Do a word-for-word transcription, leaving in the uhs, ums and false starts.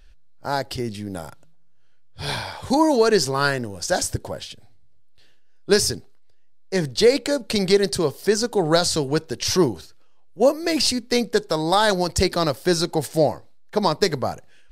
I kid you not. Who or what is lying to us? That's the question. Listen, if Jacob can get into a physical wrestle with the truth, what makes you think that the lie won't take on a physical form? Come on, think about it.